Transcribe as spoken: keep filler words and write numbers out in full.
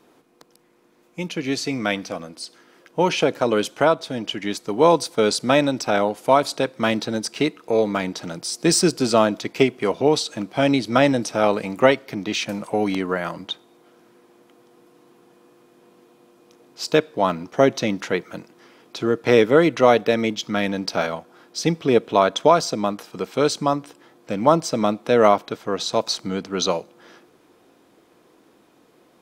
Introducing Maintenance. Horse-Show Colour is proud to introduce the world's first mane and tail five-step maintenance kit, All Maintenance. This is designed to keep your horse and pony's mane and tail in great condition all year round. Step one. Protein Treatment. To repair very dry damaged mane and tail, simply apply twice a month for the first month, then once a month thereafter for a soft, smooth result.